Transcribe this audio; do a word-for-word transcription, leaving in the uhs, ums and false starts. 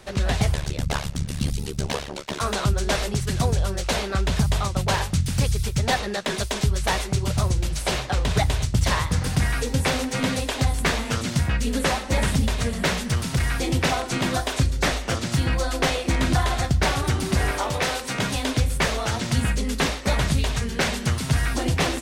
than there will ever be about. You think you've been working, working on the, on the love, and he's been only, only playing on the cuff all the while. Take it, take another, another look into his eyes, and you will only see a reptile. It was only late last night, he was out there sleeping. Then he called you up to check that you were waiting by the phone. All the world's a candy store, he's been trick or treating. When it comes